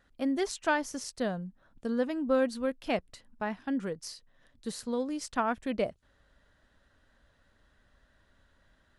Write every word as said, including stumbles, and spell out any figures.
In this try-cistern, the living birds were kept by hundreds to slowly starve to death.